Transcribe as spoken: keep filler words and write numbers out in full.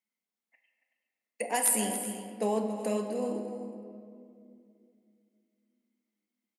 Assim, todo, todo